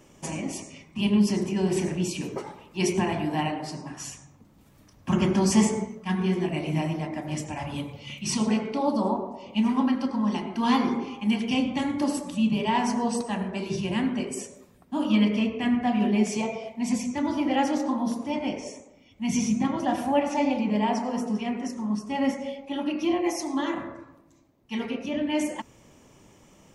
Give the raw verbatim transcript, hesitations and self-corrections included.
es, tiene un sentido de servicio y es para ayudar a los demás. Porque entonces cambias la realidad y la cambias para bien. Y sobre todo, en un momento como el actual, en el que hay tantos liderazgos tan beligerantes, ¿no? Y en el que hay tanta violencia, necesitamos liderazgos como ustedes. Necesitamos la fuerza y el liderazgo de estudiantes como ustedes, que lo que quieren es sumar, que lo que quieren es